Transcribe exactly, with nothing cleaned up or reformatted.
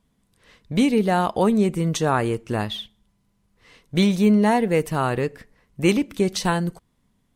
bir ila on yedinci ayetler. Bilginler ve Tarık, delip geçen